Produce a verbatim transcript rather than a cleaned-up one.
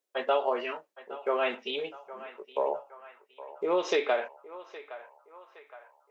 Aumentar o Rojão, jogar em time, futebol. E você, cara? E você, cara?